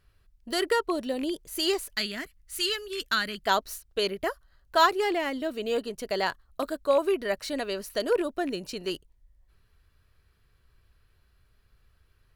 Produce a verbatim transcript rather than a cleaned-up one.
దుర్గాపూర్లోని CSIR CMERI corps పేరిట కార్యాలయాల్లో వినియోగించగల ఒక కోవిడ్ రక్షణ వ్యవస్థను రూపొందించింది.